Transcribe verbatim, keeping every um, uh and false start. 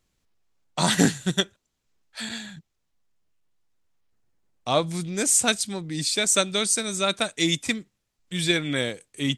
Abi bu ne saçma bir iş ya. Sen dört sene zaten eğitim üzerine eğitim